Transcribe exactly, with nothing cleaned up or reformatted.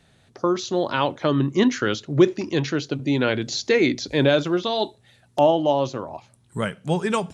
personal outcome and interest with the interest of the United States. And as a result, all laws are off. Right. Well, you know,